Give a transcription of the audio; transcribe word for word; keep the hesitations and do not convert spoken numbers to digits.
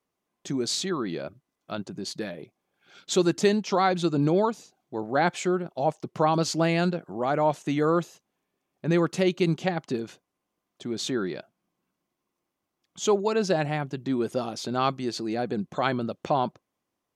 to Assyria unto this day. So the ten tribes of the north were raptured off the promised land, right off the earth, and they were taken captive to Assyria. So what does that have to do with us? And obviously, I've been priming the pump